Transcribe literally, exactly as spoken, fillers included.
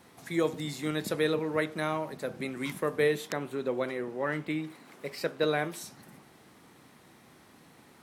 Few of these units available right now. It has been refurbished, comes with a one year warranty, except the lamps.